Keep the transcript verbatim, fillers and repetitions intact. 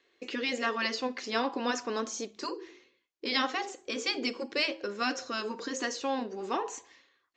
sécurise la relation client, comment est-ce qu'on anticipe tout. Et bien en fait, essayez de découper votre, vos prestations, vos ventes